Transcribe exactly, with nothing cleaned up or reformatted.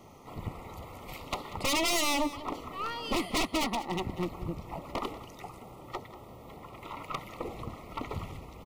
Turn around. Try it.